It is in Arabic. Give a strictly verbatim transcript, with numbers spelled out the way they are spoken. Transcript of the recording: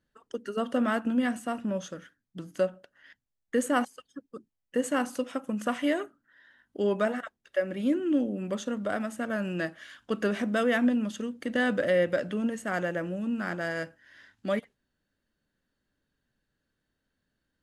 كنت ظابطة ميعاد نومي على الساعة اتناشر بالظبط. تسعة الصبح كنت- تسعة الصبح كنت صاحية وبلعب تمرين وبشرب بقى مثلا. كنت بحب أوي أعمل مشروب كده ب- بقدونس على ليمون على مية.